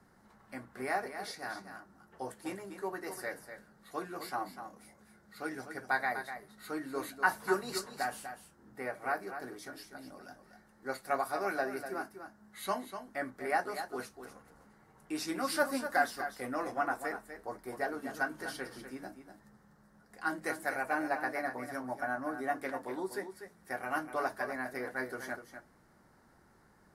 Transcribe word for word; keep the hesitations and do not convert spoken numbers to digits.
Emplear ese arma. Os tienen que obedecer. Sois los amos. Sois los que pagáis. Sois los accionistas de Radio Televisión Española. Los trabajadores de la directiva son empleados vuestros. Y si no os hacen caso, que no lo van a hacer, porque ya lo he dicho antes, se suicidan. Antes cerrarán la cadena, como hicieron con Canal nueve, dirán que no produce, cerrarán todas las cadenas de Radio Televisión.